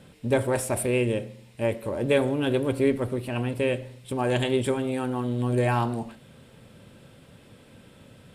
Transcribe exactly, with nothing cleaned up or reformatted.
da questa fede, ecco, ed è uno dei motivi per cui chiaramente insomma le religioni io non, non le amo,